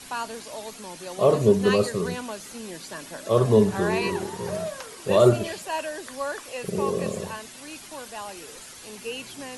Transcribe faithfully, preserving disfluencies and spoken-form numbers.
father's Oldsmobile. Well, this is not your grandma's senior center. أرنولد. All right. The senior center's work is focused on three core values: engagement,